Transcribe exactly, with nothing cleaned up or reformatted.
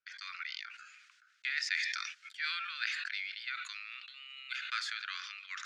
todo amarillo. ¿Qué es esto? Yo lo describiría como un espacio de trabajo, un workspace.